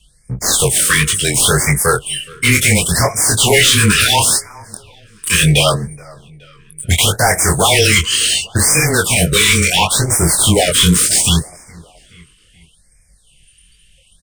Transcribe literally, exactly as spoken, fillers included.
still frantically searching for anything that could help the situation in the house. And um, we cut back to Riley, who's sitting there kind of weighing the options. There's two options. Steve